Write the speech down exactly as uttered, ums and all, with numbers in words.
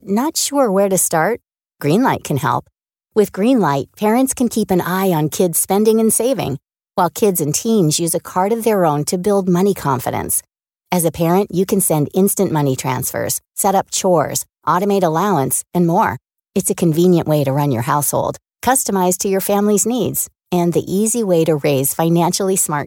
Not sure where to start? Greenlight can help. With Greenlight, parents can keep an eye on kids' spending and saving, while kids and teens use a card of their own to build money confidence. As a parent, you can send instant money transfers, set up chores, automate allowance, and more. It's a convenient way to run your household, customized to your family's needs, and the easy way to raise financially smart